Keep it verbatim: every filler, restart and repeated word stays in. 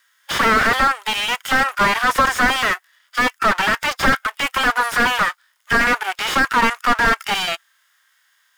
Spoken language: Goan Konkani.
शाहआलम दिल्लींतल्यान गैरहजर जाल्ले हे कबलातीच्या अटीक लागून जाल्लो ताणें ब्रिटिशां कडेन कबलात केल्ली.